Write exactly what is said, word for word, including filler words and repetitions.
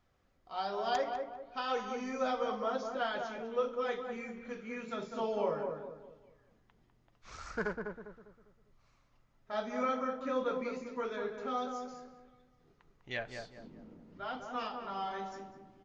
I like how you have a mustache. You look like you could use a sword. Have you ever killed a beast for their tusks? Yes. That's not nice.